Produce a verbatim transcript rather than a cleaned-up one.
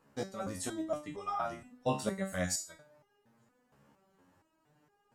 tradizioni particolari, oltre che feste.